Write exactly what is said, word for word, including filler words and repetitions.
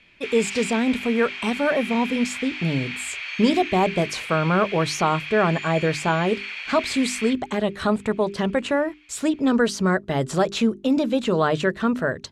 is designed for your ever-evolving sleep needs. Need a bed that's firmer or softer on either side? Helps you sleep at a comfortable temperature? Sleep Number smart beds let you individualize your comfort.